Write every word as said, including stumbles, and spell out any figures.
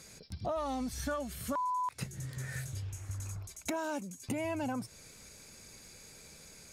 Oh, I'm so f***ed. God damn it, I'm